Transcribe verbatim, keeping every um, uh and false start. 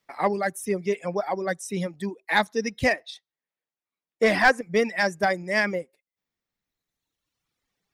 I would like to see him get and what I would like to see him do after the catch. It hasn't been as dynamic